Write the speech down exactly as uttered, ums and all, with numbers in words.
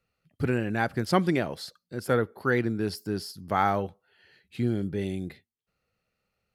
put it in a napkin, something else, instead of creating this this vile human being